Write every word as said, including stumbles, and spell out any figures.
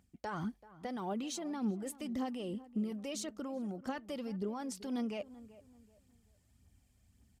ಟಾ ತನ್ನ ಆಡಿಷನ್ನ ಮುಗಿಸ್ತಿದ್ದ ಹಾಗೆ ನಿರ್ದೇಶಕರು ಮುಖ ತಿರುವಿದ್ರು ಅನ್ಸ್ತು ನಂಗೆ.